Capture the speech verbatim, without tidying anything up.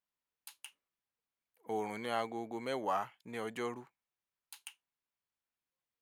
Oòrùn ní agogo mẹ́wàá ní ọjọ́rú.